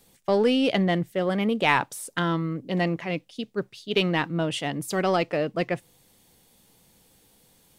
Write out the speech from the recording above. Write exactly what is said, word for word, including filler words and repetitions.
fully and then fill in any gaps, um, and then kind of keep repeating that motion, sort of like a like a